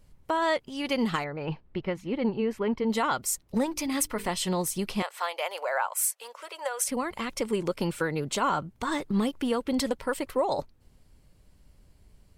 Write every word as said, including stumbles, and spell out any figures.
But you didn't hire me because you didn't use LinkedIn Jobs. LinkedIn has professionals you can't find anywhere else, including those who aren't actively looking for a new job, but might be open to the perfect role.